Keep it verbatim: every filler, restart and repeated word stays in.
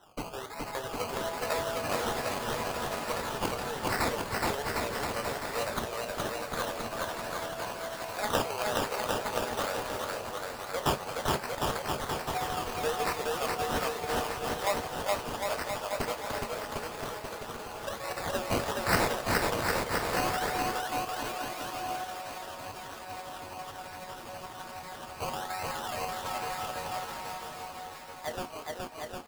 I don't, I don't, I don't.